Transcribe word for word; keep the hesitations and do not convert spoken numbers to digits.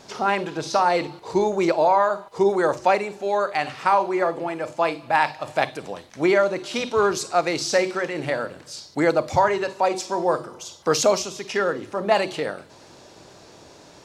Time to decide who we are, who we are fighting for, and how we are going to fight back effectively. We are the keepers of a sacred inheritance. We are the party that fights for workers, for Social Security, for Medicare,